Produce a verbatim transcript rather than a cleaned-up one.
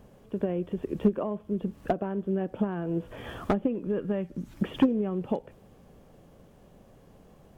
today to, to ask them to abandon their plans. I think that they're extremely unpopular.